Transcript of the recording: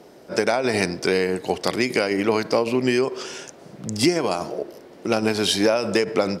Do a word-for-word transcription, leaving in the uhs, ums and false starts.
Laterales entre Costa Rica y los Estados Unidos lleva la necesidad de plantear